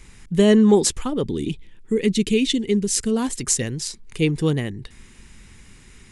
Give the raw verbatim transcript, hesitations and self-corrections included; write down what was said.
Then, most probably, her education in the scholastic sense came to an end.